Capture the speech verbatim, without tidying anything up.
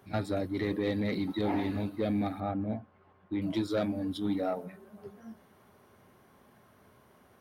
ntihazagire bene ibyo bintu by'amahano winjiza mu nzu yawe.